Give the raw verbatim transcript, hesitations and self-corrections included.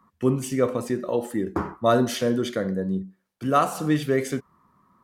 Bundesliga passiert auch viel. Mal im Schnelldurchgang, Danny. Blaszowicz wechselt